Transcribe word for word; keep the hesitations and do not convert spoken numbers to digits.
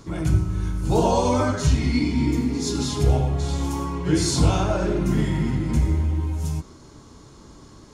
For Jesus walks beside me.